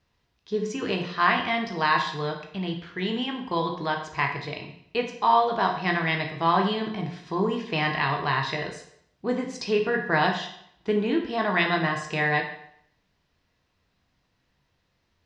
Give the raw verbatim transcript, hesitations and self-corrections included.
Gives you a high-end lash look in a premium gold luxe packaging. It's all about panoramic volume and fully fanned out lashes. With its tapered brush, the new Panorama Mascara